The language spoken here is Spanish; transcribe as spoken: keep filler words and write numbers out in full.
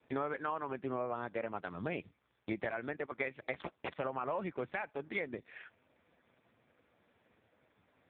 No, noventa y nueve van a querer matarme a mí. Literalmente, porque eso, eso, eso es lo más lógico, exacto, ¿entiendes?